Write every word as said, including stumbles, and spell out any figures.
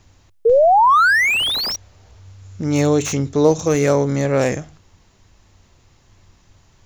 мне очень плохо я умираю